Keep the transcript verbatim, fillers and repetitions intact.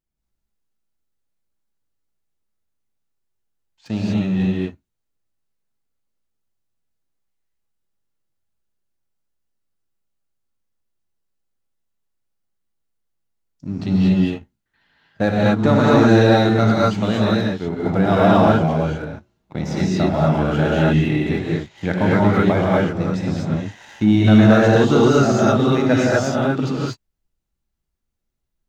Sim, entendi. Entendi. É, então, mas é, como eu te falei, né? Tipo, eu comprei na loja, uma loja conhecida, uma loja já de. Já comprei comprei mais mais de tempo também. E na verdade todas as todas as aplicações são